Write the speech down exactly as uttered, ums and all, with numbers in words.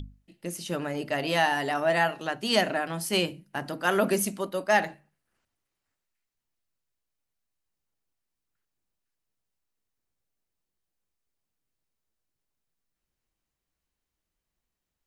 qué sé yo, me dedicaría a labrar la tierra, no sé, a tocar lo que sí puedo tocar.